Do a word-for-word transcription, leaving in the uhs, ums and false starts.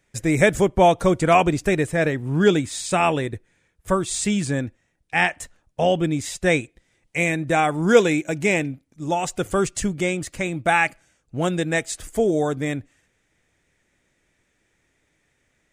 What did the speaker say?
The head football coach at Albany State has had a really solid first season at Albany State. And uh, really, again, lost the first two games, came back, won the next four, then